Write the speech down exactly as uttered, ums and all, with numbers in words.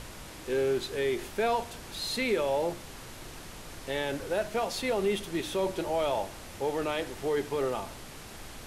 is a felt seal, and that felt seal needs to be soaked in oil overnight before you put it on.